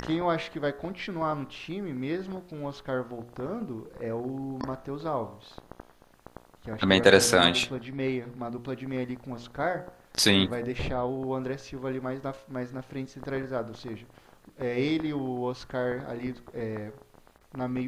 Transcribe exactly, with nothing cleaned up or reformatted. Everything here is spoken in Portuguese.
Quem eu acho que vai continuar no time, mesmo com o Oscar voltando, é o Matheus Alves. Que eu acho Também que vai fazer uma interessante. dupla de meia, uma dupla de meia ali com o Oscar, e Sim. vai deixar o André Silva ali mais na, mais na frente centralizado, ou seja, é ele e o Oscar ali é, na meio,